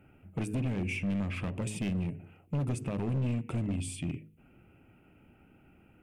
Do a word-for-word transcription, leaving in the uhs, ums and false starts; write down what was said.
разделяющими наши опасения, многосторонние комиссии.